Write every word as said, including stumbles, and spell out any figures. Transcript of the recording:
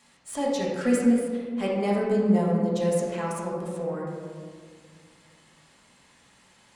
Such a Christmas had never been known in the Joseph household before.